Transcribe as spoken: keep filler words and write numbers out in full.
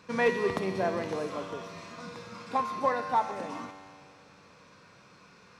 The major league teams have regulations like this. Come support us, Copperhead.